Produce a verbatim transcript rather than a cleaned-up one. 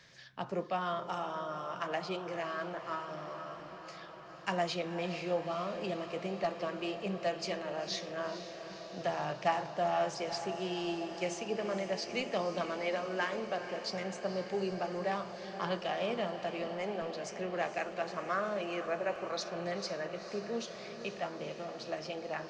Apropar a a la gent gran a a la gent més jove i amb aquest intercanvi intergeneracional de cartes, ja sigui ja sigui de manera escrita o de manera online, perquè els nens també puguin valorar el que era anteriorment, doncs, escriure cartes a mà i rebre correspondència d'aquest tipus, i també, doncs, la gent gran.